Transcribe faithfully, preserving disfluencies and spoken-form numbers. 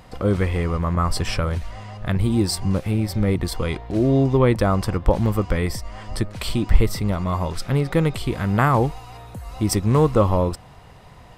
over here where my mouse is showing, and he is he's made his way all the way down to the bottom of a base to keep hitting at my hogs, and he's gonna keep, and now he's ignored the hogs.